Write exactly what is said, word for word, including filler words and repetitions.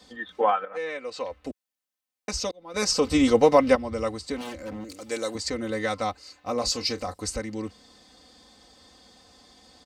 di squadra. Eh, lo so. Adesso come adesso ti dico, poi parliamo della questione, ehm, della questione legata alla società, questa rivoluzione.